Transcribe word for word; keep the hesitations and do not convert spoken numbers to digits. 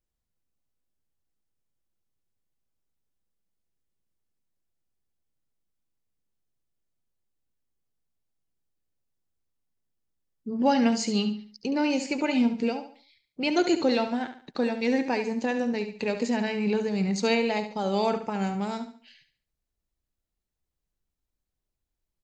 Bueno, sí. Y no, y es que, por ejemplo, viendo que Coloma- Colombia es el país central donde creo que se van a venir los de Venezuela, Ecuador, Panamá.